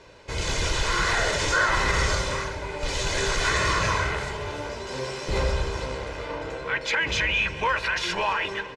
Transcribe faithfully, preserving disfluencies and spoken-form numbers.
Attention, ye worthless swine!